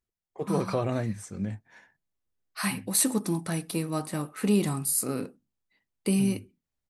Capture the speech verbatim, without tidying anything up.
ことは変わらないんですよね。はい。お仕事の体系は、じゃあ、フリーランスで、うん。